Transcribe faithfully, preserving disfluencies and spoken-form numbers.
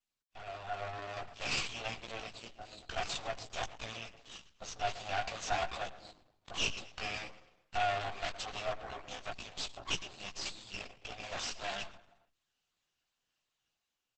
ve chvíli, kdy lidi umí pracovat s daty, znají nějaké základní postupy, metody a podobně, tak jim spoustu věcí je úplně jasné.